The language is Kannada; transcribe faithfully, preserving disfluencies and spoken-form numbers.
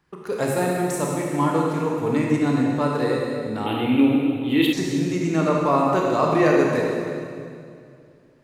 ವರ್ಕ್ ಅಸೈನ್ಮೆಂಟ್ ಸಬ್ಮಿಟ್ ಮಾಡೋಕಿರೋ ಕೊನೇ ದಿನ ನೆನ್ಪಾದ್ರೆ ನಾನಿನ್ನೂ ಎಷ್ಟ್ ಹಿಂದಿದೀನಲಪ್ಪ ಅಂತ ಗಾಬ್ರಿ ಆಗತ್ತೆ.